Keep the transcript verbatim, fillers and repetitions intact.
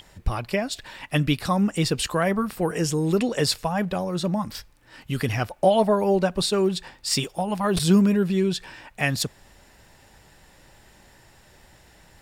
podcast and become a subscriber for as little as five dollars a month. You can have all of our old episodes, see all of our Zoom interviews, and support